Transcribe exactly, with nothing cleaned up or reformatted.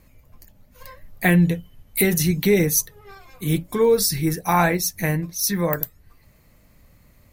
And as he gazed, he closed his eyes and shivered.